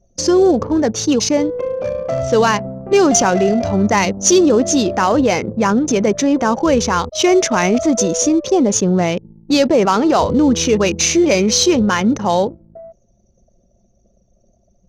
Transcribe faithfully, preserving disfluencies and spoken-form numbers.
孙悟空的替身。此外，六小龄童在《西游记》导演杨洁的追悼会上宣传自己新片的行为，也被网友怒斥为吃人血馒头。